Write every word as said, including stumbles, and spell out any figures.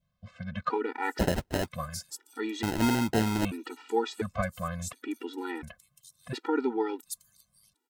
for the Dakota Access Pipeline are using eminent domain to force their pipeline into people's land. This part of the world